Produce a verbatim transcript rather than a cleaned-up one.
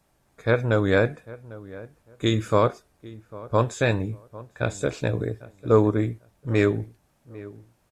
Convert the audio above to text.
Cernywiaid, Geuffordd, Pontsenni, Castell Newydd, Lowri, Myw.